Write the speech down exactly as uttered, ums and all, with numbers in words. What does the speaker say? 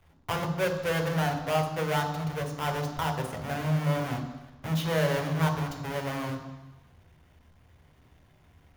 On the first day of the month, whilst they walked into his father's office at nine in the morning, and Sheridan happened to be alone.